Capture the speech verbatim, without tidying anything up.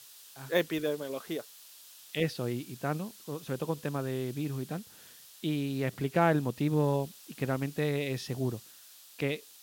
Ah. Epidemiología. Eso, y y tal, ¿no? Sobre todo con temas de virus y tal, y explica el motivo y que realmente es seguro. Que